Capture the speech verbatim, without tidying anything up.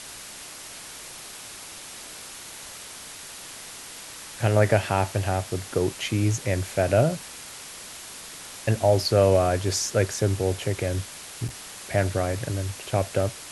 Kind of like a half and half with goat cheese and feta. And also uh, just like simple chicken, pan fried and then chopped up.